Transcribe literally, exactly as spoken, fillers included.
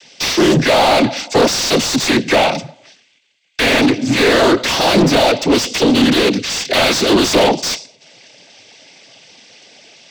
true God for a substitute God. And their conduct was polluted as a result.